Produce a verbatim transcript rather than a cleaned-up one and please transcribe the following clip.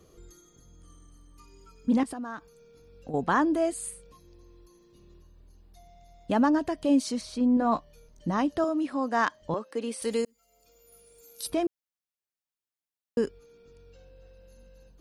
皆様、お晩です。山形県出身の内藤美穂がお送りする来てみる